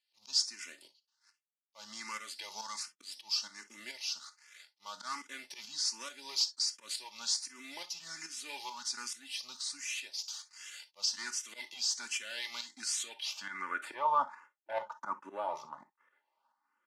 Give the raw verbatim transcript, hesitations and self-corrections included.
достижений. Помимо разговоров с душами умерших, мадам Энтеви славилась способностью материализовывать различных существ посредством источаемой из собственного тела эктоплазмы.